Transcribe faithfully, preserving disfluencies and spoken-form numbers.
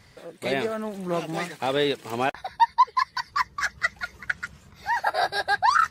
Blog में। हाँ भाई हमारा